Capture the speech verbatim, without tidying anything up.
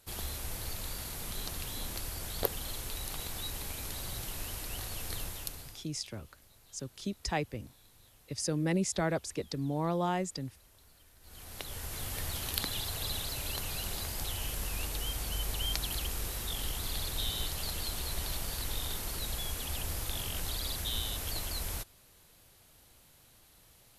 Keystroke, so keep typing. If so many startups get demoralized and